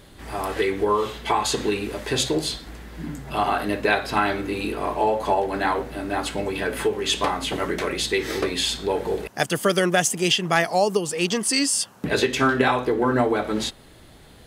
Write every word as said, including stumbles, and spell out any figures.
Uh, they were possibly uh, pistols, uh, and at that time the uh, all call went out, and that's when we had full response from everybody, state police, local. After further investigation by all those agencies, as it turned out, there were no weapons.